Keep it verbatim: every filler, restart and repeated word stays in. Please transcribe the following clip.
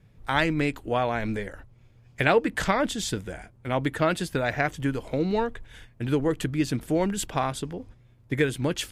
I make while I'm there. And I'll be conscious of that. And I'll be conscious that I have to do the homework and do the work to be as informed as possible, to get as much